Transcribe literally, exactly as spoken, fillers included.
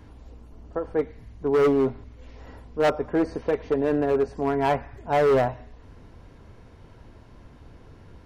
Perfect the way you brought the crucifixion in there this morning. I, I, uh,